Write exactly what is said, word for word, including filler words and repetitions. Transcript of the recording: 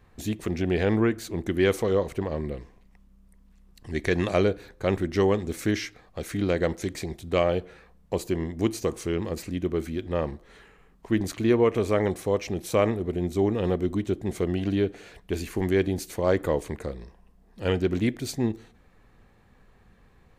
Musik von Jimi Hendrix und Gewehrfeuer auf dem anderen. Wir kennen alle Country Joe and the Fish, I Feel Like I'm Fixing to Die aus dem Woodstock-Film als Lied über Vietnam. Creedence Clearwater sang Unfortunate Son über den Sohn einer begüterten Familie, der sich vom Wehrdienst freikaufen kann. Eine der beliebtesten